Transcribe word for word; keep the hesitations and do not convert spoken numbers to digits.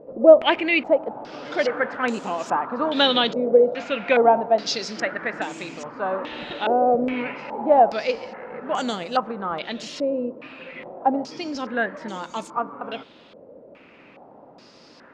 Well, I can only take credit for a tiny part of that, because all Mel and I do really is just sort of go around the benches and take the piss out of people. So, um, yeah, but it, what a night, lovely night. And to see, I mean, things I've learnt tonight, I've, I've, I've had a